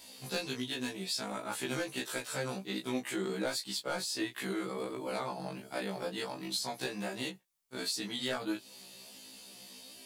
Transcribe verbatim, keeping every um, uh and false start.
centaines de milliers d'années. C'est un, un phénomène qui est très très long. Et donc euh, là, ce qui se passe, c'est que, euh, voilà, en, allez, on va dire en une centaine d'années, euh, ces milliards de